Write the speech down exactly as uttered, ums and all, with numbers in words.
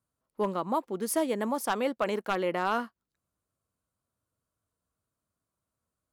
உங்க அம்மா புதுசா என்னமோ சமையல் பண்ணிருக்காளேடா.